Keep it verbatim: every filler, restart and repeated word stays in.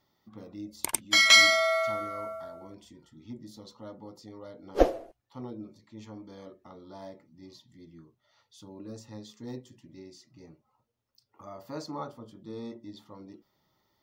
Reddit YouTube channel, I want you to hit the subscribe button right now, turn on the notification bell, and like this video. So let's head straight to today's game. Our first match for today is from the